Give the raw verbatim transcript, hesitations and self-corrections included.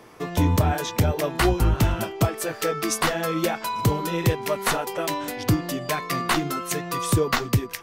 Киваешь головой, на пальцах объясняю я. В номере двадцатом жду тебя к одиннадцати, все будет